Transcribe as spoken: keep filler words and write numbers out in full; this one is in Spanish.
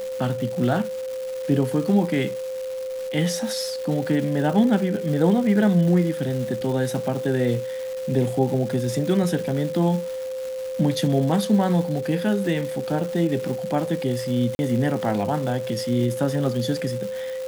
particular, pero fue como que esas, como que me daba una vibra, me da una vibra muy diferente toda esa parte de, del juego, como que se siente un acercamiento muchísimo más humano, como que dejas de enfocarte y de preocuparte que si tienes dinero para la banda, que si estás haciendo las misiones, que si...